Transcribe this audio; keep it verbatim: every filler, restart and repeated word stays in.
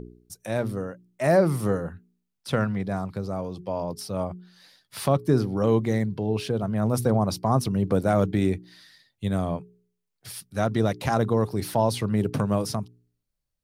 ever, ever turn me down because I was bald. So fuck this Rogaine bullshit. I mean, unless they want to sponsor me, but that would be, you know, that'd be like categorically false for me to promote something